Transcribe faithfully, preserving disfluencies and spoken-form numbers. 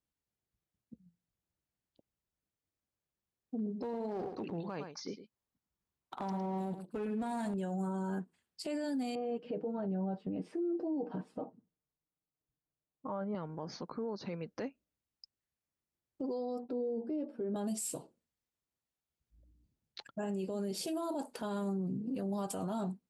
음, 또, 또 뭐가 있지? 어, 볼만한 영화, 최근에 개봉한 영화 중에 승부 봤어? 아니, 안 봤어. 그거 재밌대? 그것도 꽤 볼만했어. 난 이거는 실화 바탕 영화잖아.